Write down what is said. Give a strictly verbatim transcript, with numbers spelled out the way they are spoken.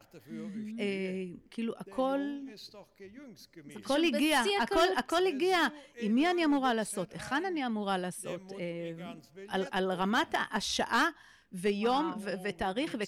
כאילו הכל, הכל הגיע, הכל הגיע, עם מי אני אמורה לעשות, היכן אני אמורה לעשות, על רמת השעה ויום ותאריך